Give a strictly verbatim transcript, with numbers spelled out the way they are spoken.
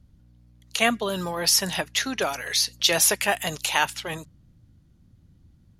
Campbell and Morrison have two daughters, Jessica and Kathryn.